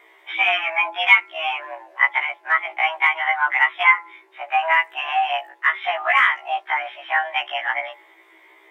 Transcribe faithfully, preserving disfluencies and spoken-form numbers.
Sí, mentira que a través de más de treinta años de democracia se tenga que asegurar esta decisión de que los delitos